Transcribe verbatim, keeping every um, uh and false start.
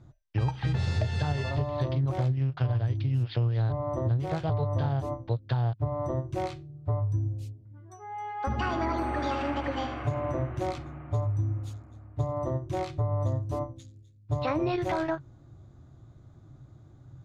両親、絶対鉄石の残留から来季優勝や。涙がボッター、ボッター。ボッター今はゆっくり休んでくれ。チャンネル登録。